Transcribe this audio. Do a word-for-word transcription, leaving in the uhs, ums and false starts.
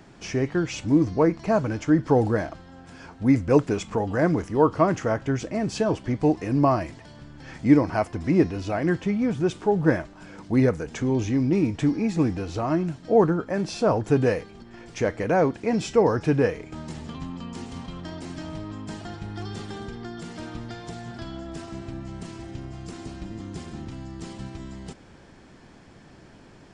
Shaker Smooth White Cabinetry Program. We've built this program with your contractors and salespeople in mind. You don't have to be a designer to use this program. We have the tools you need to easily design, order, and sell today. Check it out in store today.